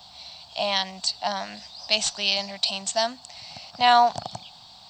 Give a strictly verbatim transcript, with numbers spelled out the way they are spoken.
and um, basically it entertains them. Now,